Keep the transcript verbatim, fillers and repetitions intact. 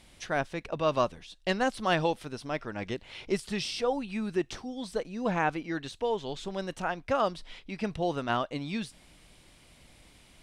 traffic above others. And that's my hope for this micro nugget, is to show you the tools that you have at your disposal so when the time comes, you can pull them out and use them.